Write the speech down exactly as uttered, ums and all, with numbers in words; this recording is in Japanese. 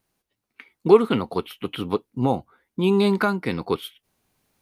ゴルフのコツとツボも人間関係のコツ